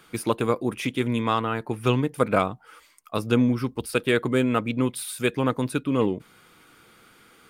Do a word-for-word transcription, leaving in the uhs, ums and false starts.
legislativa určitě vnímána jako velmi tvrdá a zde můžu v podstatě jakoby nabídnout světlo na konci tunelu.